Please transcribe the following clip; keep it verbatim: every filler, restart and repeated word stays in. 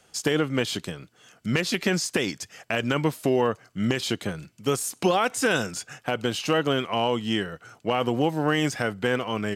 State of Michigan. Michigan State at number four, Michigan. The Spartans have been struggling all year, while the Wolverines have been on a